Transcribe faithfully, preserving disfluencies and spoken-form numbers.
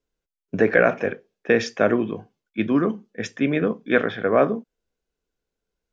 De carácter testarudo y duro, es tímido y reservado.